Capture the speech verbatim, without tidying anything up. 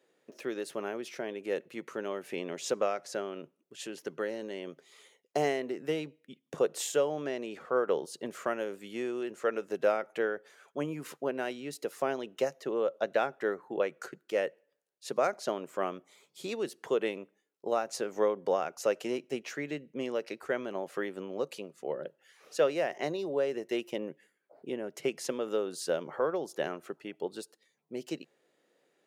through this when I was trying to get buprenorphine or Suboxone, which was the brand name, and they put so many hurdles in front of you, in front of the doctor. When you, when I used to finally get to a, a doctor who I could get Suboxone from, he was putting lots of roadblocks. Like they, they treated me like a criminal for even looking for it. So yeah, any way that they can, you know, take some of those um, hurdles down for people, just make it